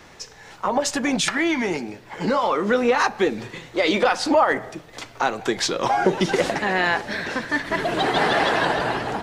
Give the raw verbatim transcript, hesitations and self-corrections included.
I must have been dreaming. No, it really happened. Yeah, you got smart. I don't think so. Yeah. Uh.